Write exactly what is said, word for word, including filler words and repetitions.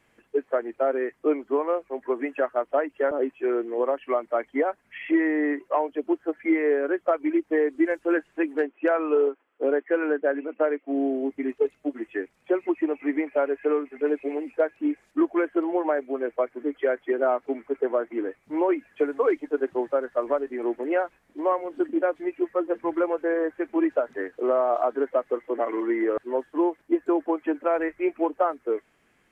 inspecții sanitare în zonă, în provincia Hatay, chiar aici în orașul Antakya, și au început să fie restabilite, bineînțeles, secvențial rețelele de alimentare cu utilități publice. Cel puțin în privința rețelelor de telecomunicații, lucrurile sunt mult mai bune față de ceea ce era acum câteva zile. Noi, cele două echipe de căutare-salvare din România, nu am întâmpinat niciun fel de problemă de securitate la adresa personalului nostru. Este o concentrare importantă